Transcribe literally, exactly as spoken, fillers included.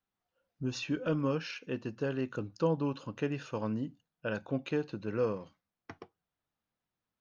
Monsieur Hamoche était allé comme tant d'autres en Californie, à la conquête de l'or.